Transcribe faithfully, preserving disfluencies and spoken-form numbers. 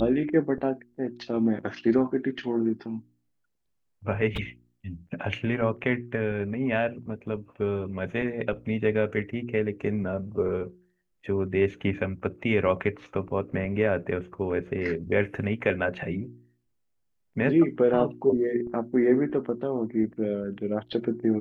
दिवाली के पटाखे? अच्छा, मैं असली रॉकेट ही छोड़ देता हूँ। भाई असली रॉकेट नहीं यार, मतलब अ, मजे अपनी जगह पे ठीक है, लेकिन अब अ, जो देश की संपत्ति है, रॉकेट्स तो बहुत महंगे आते हैं, उसको वैसे व्यर्थ नहीं करना चाहिए। मैं जी, पर तो आपको ये आपको ये भी तो पता होगा कि अ, जो राष्ट्रपति